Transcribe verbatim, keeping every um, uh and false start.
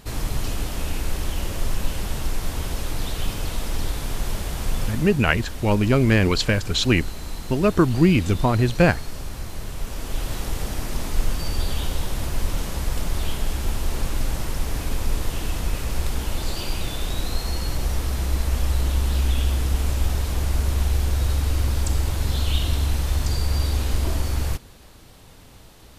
At midnight, while the young man was fast asleep, the leper breathed upon his back.